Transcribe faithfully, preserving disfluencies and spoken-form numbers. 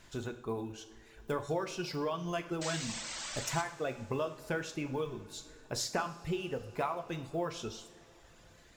as it goes. Their horses run like the wind, attack like bloodthirsty wolves, a stampede of galloping horses.